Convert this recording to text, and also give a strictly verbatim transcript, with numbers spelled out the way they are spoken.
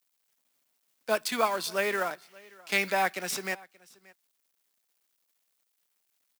About two hours later, I came back and I said, man,